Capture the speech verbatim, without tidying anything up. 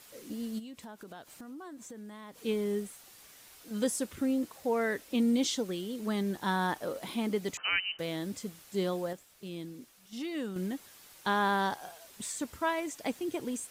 you talk about for months, and that is the Supreme Court initially, when uh, handed the ban to deal with in June, uh, surprised, I think, at least